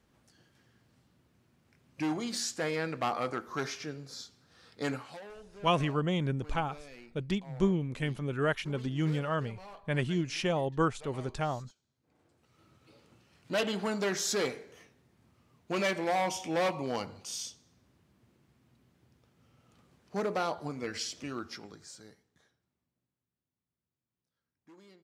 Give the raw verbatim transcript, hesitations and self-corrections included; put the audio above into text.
Do we stand by other Christians and hold them? While he remained in the path, a deep boom came from the direction of the Union Army, and a huge shell burst over the town. Maybe when they're sick, when they've lost loved ones. What about when they're spiritually sick?